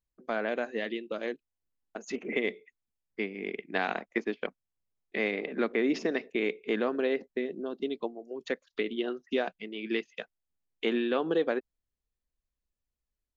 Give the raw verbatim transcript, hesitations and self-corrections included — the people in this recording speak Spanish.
palabras de aliento a él. Así que, eh, nada, qué sé yo. Eh, lo que dicen es que el hombre este no tiene como mucha experiencia en iglesia. El hombre parece